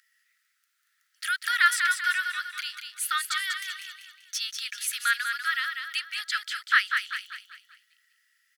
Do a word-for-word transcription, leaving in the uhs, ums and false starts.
ଧୃତରାଷ୍ଟ୍ରଙ୍କର ମନ୍ତ୍ରୀ ସଞ୍ଜୟ ଥିଲେ, ଯିଏକି ଋଷିମାନଙ୍କ ଦ୍ୱାରା ଦିବ୍ୟ ଚକ୍ଷୁ ପାଇଥିଲେ।